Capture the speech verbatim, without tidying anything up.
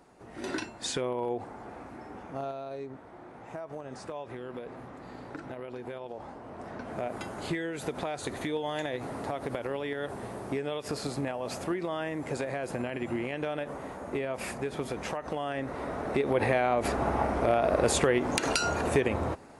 So I have one installed here, but not readily available. Uh, here's the plastic fuel line I talked about earlier. You'll notice this is an L S three line because it has the ninety degree end on it. If this was a truck line, it would have uh, a straight fitting.